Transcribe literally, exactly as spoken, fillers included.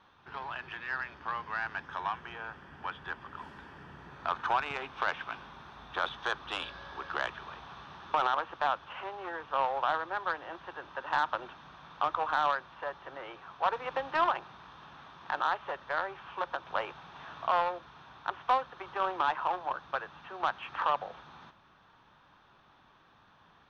The engineering program at Columbia was difficult. Of twenty-eight freshmen, just fifteen would graduate. When I was about ten years old, I remember an incident that happened. Uncle Howard said to me, "What have you been doing?" And I said very flippantly, "Oh, I'm supposed to be doing my homework, but it's too much trouble."